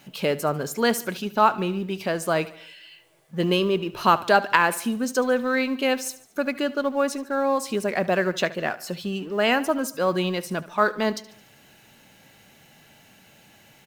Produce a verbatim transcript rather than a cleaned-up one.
kids on this list, but he thought maybe because like the name maybe popped up as he was delivering gifts for the good little boys and girls. He was like, I better go check it out. So he lands on this building. It's an apartment.